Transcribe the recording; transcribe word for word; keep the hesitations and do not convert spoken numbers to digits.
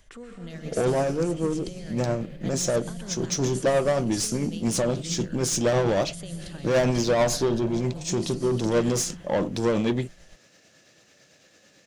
Olayları böyle, yani mesela çocuklardan birisinin insana küçültme silahı var ve yani rahatsız olduğu birini küçültüp böyle duvarına, duvarına bir